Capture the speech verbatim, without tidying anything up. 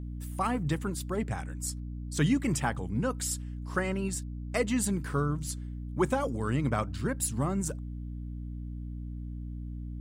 five different spray patterns, so you can tackle nooks, crannies, edges, and curves without worrying about drips, runs,